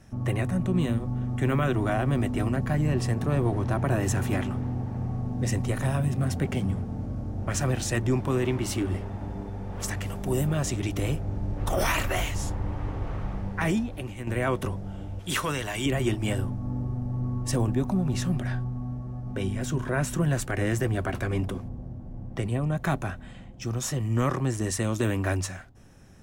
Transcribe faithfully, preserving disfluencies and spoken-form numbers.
Tenía tanto miedo que una madrugada me metí a una calle del centro de Bogotá para desafiarlo. Me sentía cada vez más pequeño, más a merced de un poder invisible, hasta que no pude más y grité: ¡cobardes! Ahí engendré a otro, hijo de la ira y el miedo. Se volvió como mi sombra. Veía su rastro en las paredes de mi apartamento. Tenía una capa y unos enormes deseos de venganza.